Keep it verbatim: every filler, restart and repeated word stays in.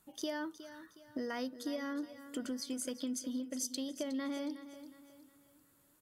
किया, लाइक किया, to to three seconds यहीं पर स्टे करना है।